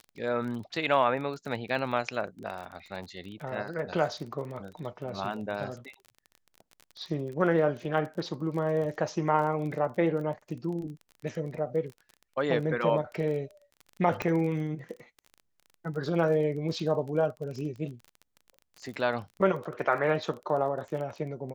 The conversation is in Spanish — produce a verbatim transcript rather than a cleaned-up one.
Em, sí, no, a mí me gusta mexicana más la la Ah, rancherita, el las clásico, más, las más clásico, bandas, claro. sí. Sí, bueno, y al final Peso Pluma es casi más un rapero en actitud de ser un rapero, Oye, realmente pero más que, más ajá, que un, una persona de música popular, por así decirlo. sí, claro. Bueno, porque también ha hecho colaboraciones haciendo como